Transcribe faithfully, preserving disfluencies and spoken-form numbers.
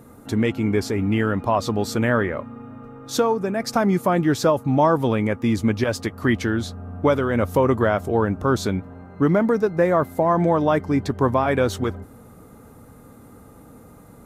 to making this a near impossible scenario. So the next time you find yourself marveling at these majestic creatures, whether in a photograph or in person, remember that they are far more likely to provide us with